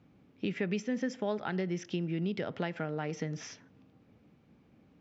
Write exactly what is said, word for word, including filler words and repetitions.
if your businesses fall under this scheme you need to apply for a license